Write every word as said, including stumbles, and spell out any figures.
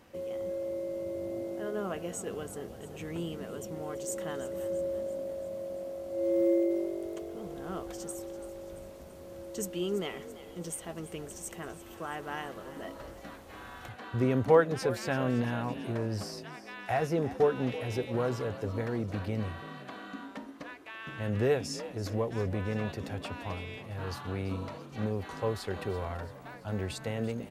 Again. I don't know, I guess it wasn't a dream, it was more just kind of, I don't know, it's just, just being there and just having things just kind of fly by a little bit. The importance of sound now is as important as it was at the very beginning. And this is what we're beginning to touch upon as we move closer to our understanding